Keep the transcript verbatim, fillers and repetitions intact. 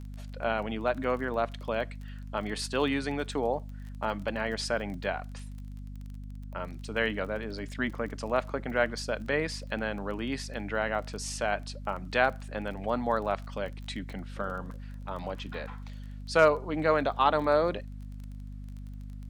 uh, when you let go of your left click, um, you're still using the tool, um, but now you're setting depth. Um, so there you go, that is a three click. It's a left click and drag to set base, and then release and drag out to set um, depth, and then one more left click to confirm um, what you did. So we can go into auto mode,